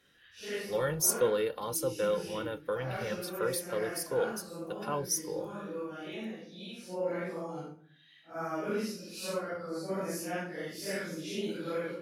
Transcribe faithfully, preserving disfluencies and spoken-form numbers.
Lawrence Scully also built one of Birmingham's first public schools, the Powell School.